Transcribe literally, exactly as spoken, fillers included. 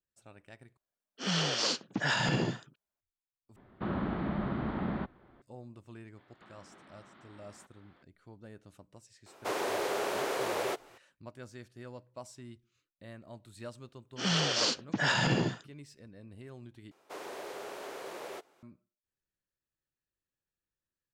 Naar de kijker om de volledige podcast uit te luisteren. Ik hoop dat je het een fantastisch gesprek hebt. Matthias heeft heel wat passie en enthousiasme toontoond. En ook kennis en, en heel nuttige...